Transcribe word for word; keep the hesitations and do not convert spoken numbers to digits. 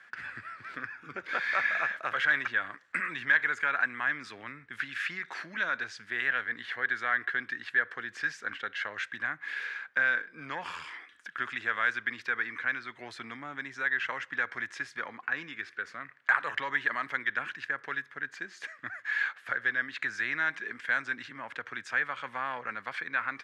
Wahrscheinlich ja. Ich merke das gerade an meinem Sohn, wie viel cooler das wäre, wenn ich heute sagen könnte, ich wäre Polizist anstatt Schauspieler. Äh, noch, glücklicherweise bin ich da bei ihm keine so große Nummer, wenn ich sage, Schauspieler, Polizist wäre um einiges besser. Er hat auch, glaube ich, am Anfang gedacht, ich wäre Polizist, weil wenn er mich gesehen hat im Fernsehen, ich immer auf der Polizeiwache war oder eine Waffe in der Hand,